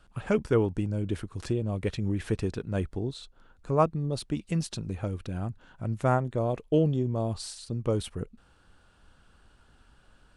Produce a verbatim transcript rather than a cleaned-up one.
I hope there will be no difficulty in our getting refitted at Naples. Culloden must be instantly hove down, and Vanguard all new masts and bowsprit.